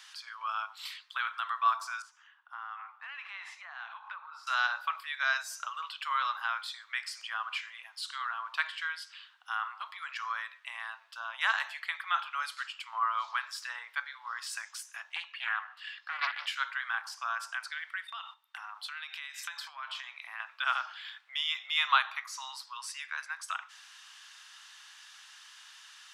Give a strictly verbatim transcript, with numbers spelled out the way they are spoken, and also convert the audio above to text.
to uh, play with number boxes. Um, in any case, yeah, I hope that was uh, fun for you guys. A little tutorial on how to make some geometry and screw around with textures. Um, hope you enjoyed, and uh, yeah, if you can come out to Noisebridge tomorrow, Wednesday, February sixth at eight p m, go to our introductory Max class, and it's going to be pretty fun. Um, so in any case, thanks for watching, and uh, me, me and my pixels, we'll see you guys next time.